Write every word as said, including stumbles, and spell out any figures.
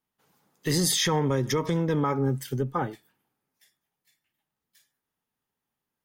This is shown by dropping the magnet through the pipe.